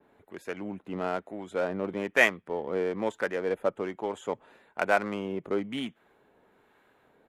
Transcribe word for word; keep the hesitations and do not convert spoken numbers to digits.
questa è l'ultima accusa in ordine di tempo, eh, Mosca di avere fatto ricorso ad armi proibite,